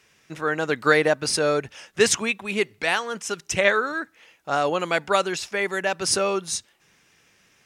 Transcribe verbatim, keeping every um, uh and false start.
For another great episode. This week we hit Balance of Terror, uh, one of my brother's favorite episodes.